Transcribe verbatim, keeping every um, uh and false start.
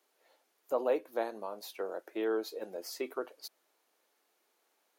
The Lake Van Monster appears in the Secret